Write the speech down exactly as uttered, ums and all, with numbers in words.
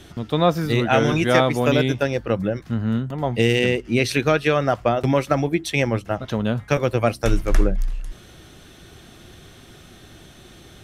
No to nas jest dwójka. Amunicja, pistolety oni... to nie problem. Mhm. No mam... y jeśli chodzi o napad, to można mówić czy nie można? A czemu nie? Kogo to warsztat jest w ogóle?